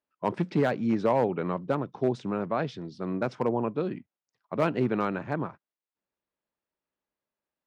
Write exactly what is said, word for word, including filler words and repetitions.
I'm fifty-eight years old and I've done a course in renovations, and that's what I want to do. I don't even own a hammer.